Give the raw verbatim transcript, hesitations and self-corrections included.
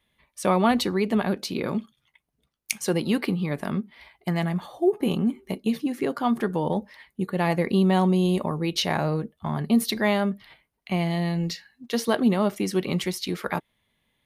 So I wanted to read them out to you so that you can hear them. And then I'm hoping that if you feel comfortable, you could either email me or reach out on Instagram and just let me know if these would interest you for